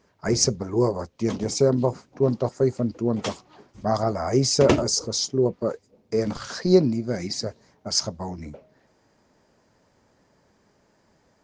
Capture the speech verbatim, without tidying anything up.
Aisa balua tier Desember twintig vyf en twintig, maar hulle huise is geslope en geen nuwe huise is gebou nie.